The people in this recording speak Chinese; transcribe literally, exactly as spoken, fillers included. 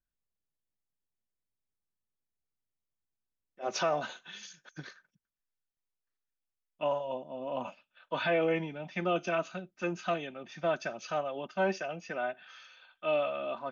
雅唱了。哦哦哦哦，我还以为你能听到加唱真唱，也能听到假唱了。我突然想起来，呃，好